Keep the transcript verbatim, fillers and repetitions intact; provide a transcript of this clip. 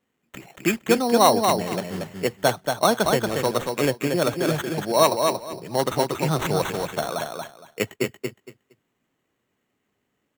Pitkän on auki meille, että aikaisemmin jos oltaisiin eletty vielä yhdeksänkymmentäluvun alkuun, niin me oltaisiin oltu ihan suosua täällä. Et, et, et,